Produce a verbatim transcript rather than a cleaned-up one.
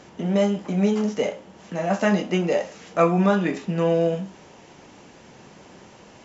it meant it means that like last time they think that a woman with no